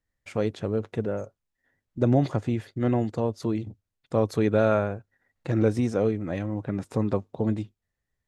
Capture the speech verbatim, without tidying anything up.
شوية شباب كده دمهم خفيف، منهم طه دسوقي. طه دسوقي ده كان لذيذ قوي من أيام ما كان ستاند اب كوميدي.